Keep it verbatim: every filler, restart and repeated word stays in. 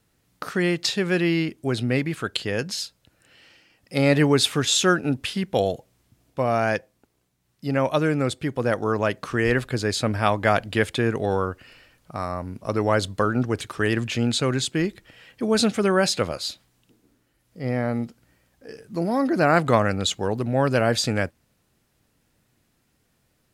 creativity was maybe for kids, and it was for certain people, but, you know, other than those people that were like creative because they somehow got gifted or um, otherwise burdened with the creative gene, so to speak, it wasn't for the rest of us. And the longer that I've gone in this world, the more that I've seen that